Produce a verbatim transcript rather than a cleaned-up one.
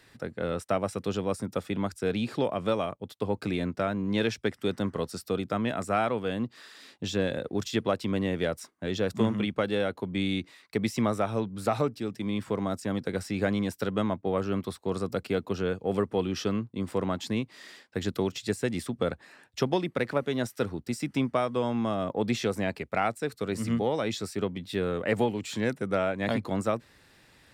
tak stáva sa to, že vlastne tá firma chce rýchlo a veľa od toho klienta, nerešpektuje ten proces, ktorý tam je a zároveň, že určite platí menej viac. Hej, že aj v tom mm-hmm. prípade, akoby, keby si ma zahl- zahltil tými informáciami, tak asi ich ani nestrebem a považujem to skôr za taký akože overpollution informačný, takže to určite sedí, super. Čo boli prekvapenia z trhu? Ty si tým pádom odišiel z nejakej práce, v ktorej mm-hmm. si bol a išiel si robiť evolučne, teda nejaký konzult.